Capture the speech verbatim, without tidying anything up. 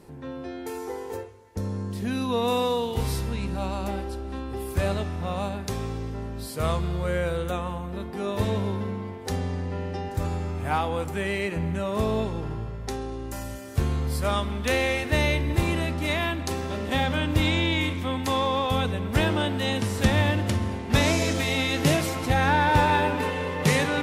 Two old sweethearts that fell apart somewhere long ago. How were they to know someday they'd meet again and have a need for more than reminiscing? Maybe this time